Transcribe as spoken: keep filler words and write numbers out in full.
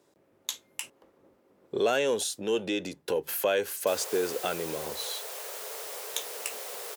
Lions no dey the top five fastest animals.